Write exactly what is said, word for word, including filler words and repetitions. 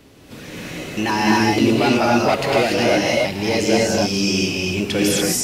na ni kwamba kwa tukiwa na aliweza kuintroduce